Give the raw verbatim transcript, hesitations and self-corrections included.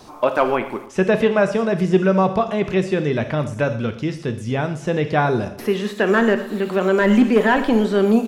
Ottawa écoute. Cette affirmation n'a visiblement pas impressionné la candidate bloquiste Diane Sénécal. C'est justement le, le gouvernement libéral qui nous a mis